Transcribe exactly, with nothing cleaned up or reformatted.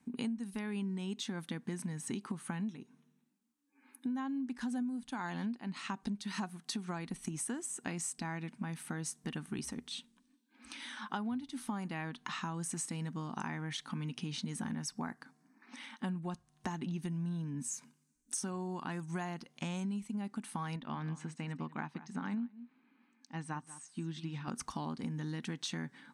in the very nature of their business, eco-friendly. And then, because I moved to Ireland and happened to have to write a thesis, I started my first bit of research. I wanted to find out how sustainable Irish communication designers work and what that even means. So I read anything I could find on sustainable graphic design, as that's usually how it's called in the literature,